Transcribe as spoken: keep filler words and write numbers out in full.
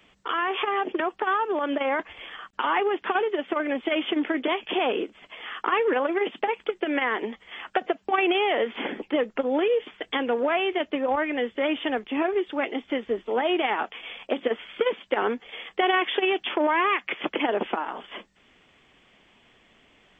I have no problem there. I was part of this organization for decades. I really respected the men. But the point is, the beliefs and the way that the Organization of Jehovah's Witnesses is laid out, it's a system that actually attracts pedophiles.